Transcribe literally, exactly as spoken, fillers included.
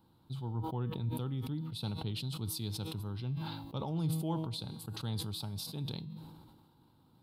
were reported in thirty-three percent of patients with C S F diversion, but only four percent for transverse sinus stenting.